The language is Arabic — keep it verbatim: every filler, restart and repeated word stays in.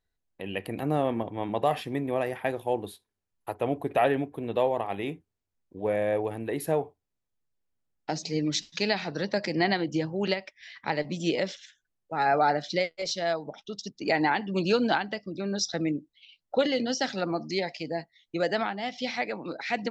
لكن انا ما ما- ما ضاعش مني ولا اي حاجه خالص. حتى ممكن تعالي ممكن ندور عليه و- وهنلاقيه سوا. اصل المشكله حضرتك ان انا مديهولك على بي دي اف وعلى فلاشه ومحطوط في الت- يعني عنده مليون، عندك مليون نسخه منه. كل النسخ لما تضيع كده يبقى ده معناه في حاجه، حد